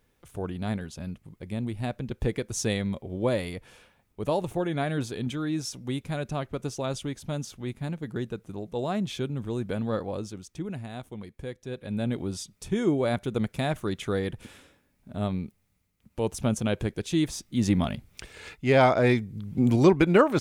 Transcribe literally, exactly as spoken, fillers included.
forty-niners. And again, we happen to pick it the same way. With all the forty-niners injuries, we kind of talked about this last week, Spence. We kind of agreed that the, the line shouldn't have really been where it was. It was two and a half when we picked it, and then it was two after the McCaffrey trade. Um, both Spence and I picked the Chiefs. Easy money. Yeah, I'm a little bit nervous